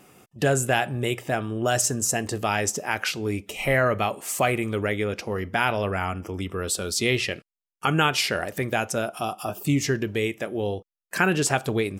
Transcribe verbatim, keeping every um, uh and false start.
does that make them less incentivized to actually care about fighting the regulatory battle around the Libra Association? I'm not sure. I think that's a, a, a future debate that we'll kind of just have to wait and